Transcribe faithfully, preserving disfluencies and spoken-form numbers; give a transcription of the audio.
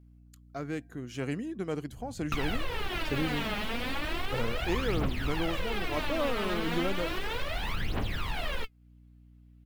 avec euh, Jérémy de Madrid France. Salut Jérémy. Salut. Euh, et euh, malheureusement, on n'aura pas euh, Johan.